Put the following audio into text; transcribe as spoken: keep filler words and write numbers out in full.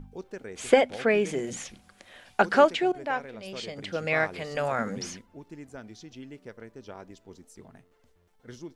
Set phrases. A cultural indoctrination to American norms.